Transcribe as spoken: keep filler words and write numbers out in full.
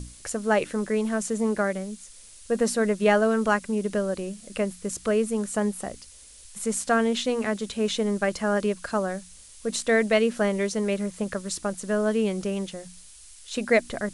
of light from greenhouses and gardens, with a sort of yellow and black mutability against this blazing sunset, this astonishing agitation and vitality of color, which stirred Betty Flanders and made her think of responsibility and danger. She gripped